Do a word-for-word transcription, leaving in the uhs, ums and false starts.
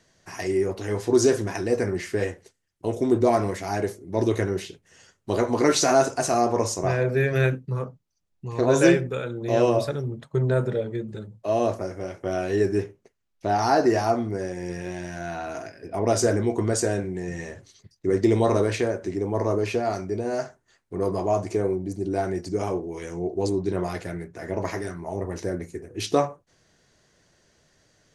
هي- هيوفروا ازاي في المحلات؟ انا مش فاهم. ممكن يكون بيتباعوا، انا مش عارف برضه. كان مش ما غ- ما جربتش اسال اسال عليها بره ما الصراحه. دي ما ما ما هو فاهم ده العيب قصدي؟ بقى، ان هي اه. مثلا تكون نادرة جدا. اه ف- ف- فهي دي. فعادي يا عم، آه، امرها سهل. ممكن مثلا آه، تبقى تجي لي مره يا باشا، تجي لي مره يا باشا عندنا، ونقعد مع بعض كده، وباذن الله يعني تدوها و- واظبط الدنيا معاك. يعني انت اجرب حاجه ما عمرك ما عملتها قبل كده، قشطه.